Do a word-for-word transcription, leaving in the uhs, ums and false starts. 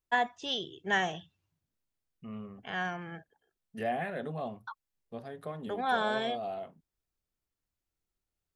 À, chị này. Ừ. À, Giá rồi đúng không? Tôi thấy có đúng nhiều chỗ rồi. là